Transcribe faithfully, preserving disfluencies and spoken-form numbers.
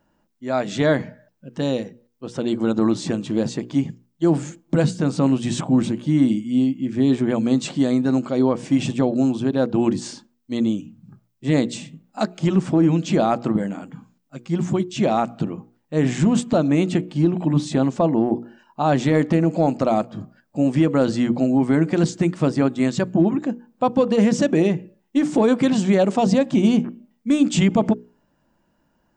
e a Ager, até gostaria que o vereador Luciano estivesse aqui. Eu presto atenção nos discursos aqui e, e vejo realmente que ainda não caiu a ficha de alguns vereadores. Menin. Gente, aquilo foi um teatro, Bernardo. Aquilo foi teatro. É justamente aquilo que o Luciano falou. A Ager tem no contrato com o Via Brasil, com o governo, que elas têm que fazer audiência pública para poder receber. E foi o que eles vieram fazer aqui. Mentir para